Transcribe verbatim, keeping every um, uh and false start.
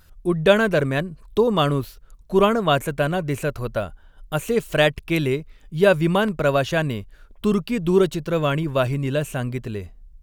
उड्डाणादरम्यान तो माणूस कुराण वाचताना दिसत होता, असे फ्रॅट केले या विमान प्रवाशाने तुर्की दूरचित्रवाणी वाहिनीला सांगितले.